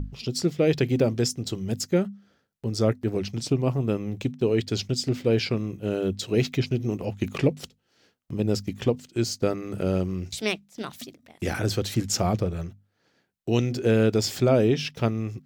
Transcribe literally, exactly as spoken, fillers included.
Schnitzelfleisch, da geht er am besten zum Metzger und sagt, ihr wollt Schnitzel machen, dann gibt er euch das Schnitzelfleisch schon äh, zurechtgeschnitten und auch geklopft. Und wenn das geklopft ist, dann ähm, schmeckt es noch viel besser. Ja, das wird viel zarter dann. Und äh, das Fleisch kann